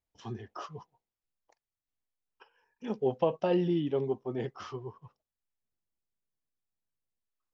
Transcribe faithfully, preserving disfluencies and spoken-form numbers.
보내고 오빠 빨리 이런 거 보내고